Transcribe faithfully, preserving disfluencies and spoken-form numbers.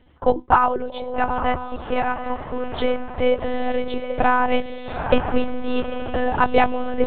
Con Paolo ci siamo detti che era urgente eh, registrare e quindi eh, abbiamo